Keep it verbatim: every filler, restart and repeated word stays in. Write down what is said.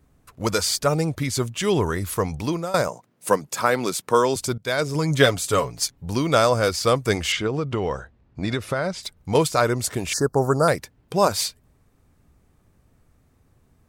with a stunning piece of jewelry from Blue Nile. From timeless pearls to dazzling gemstones, Blue Nile has something she'll adore. Need it fast? Most items can ship overnight. Plus,